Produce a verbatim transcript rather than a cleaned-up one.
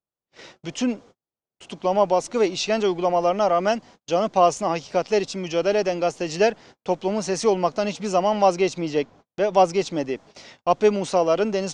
Bütün tutuklama, baskı ve işkence uygulamalarına rağmen canı pahasına hakikatler için mücadele eden gazeteciler toplumun sesi olmaktan hiçbir zaman vazgeçmeyecek ve vazgeçmedi. Happe Musaların, Deniz